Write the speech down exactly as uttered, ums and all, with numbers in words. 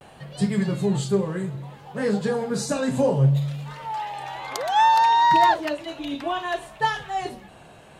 To give you the full story, ladies and gentlemen, Miss Sally Ford. Gracias, Nicky. Buenas tardes.